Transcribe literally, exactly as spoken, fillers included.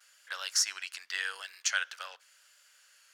to like see what he can do and try to develop.